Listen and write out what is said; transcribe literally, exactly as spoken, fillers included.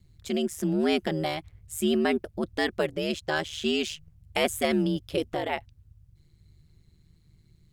Manufacturing समूहें कन्नै cement Uttar Pradesh दा शीर्श ऐस्स ऐम्म ई खेतर ऐ।